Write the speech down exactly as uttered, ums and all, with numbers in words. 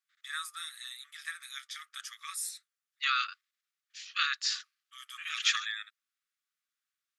Biraz da e, İngiltere'de ırkçılık da çok az. Ya evet. Duyduğum ırkçılık yani.